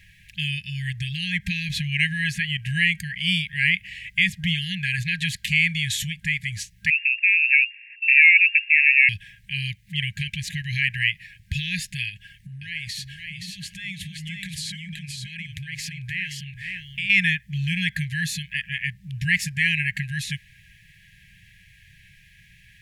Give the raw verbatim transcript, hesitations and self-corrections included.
Uh, or the lollipops or whatever it is that you drink or eat, right? It's beyond that. It's not just candy and sweet things. Uh, you know, complex carbohydrate, pasta, rice, rice. All those things, when you consume them, the body breaks them down, and it literally converts them. It, it breaks it down and it converts to